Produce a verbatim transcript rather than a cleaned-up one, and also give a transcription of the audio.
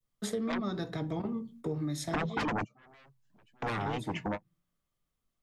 Você me manda, tá bom? Por mensagem? Tranquilo, vou te mandar. Vou te mandar, vou te Beleza. mandar.